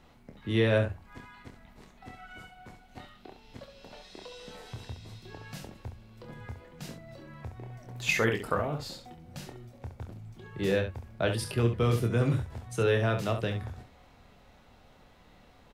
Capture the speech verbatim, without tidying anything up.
Yeah. Straight across? Yeah, I just killed both of them, so they have nothing.